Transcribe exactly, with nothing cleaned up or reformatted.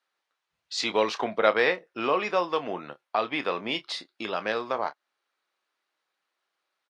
Si vols comprar bé, l'oli del damunt, el vi del mig i la mel de vaca.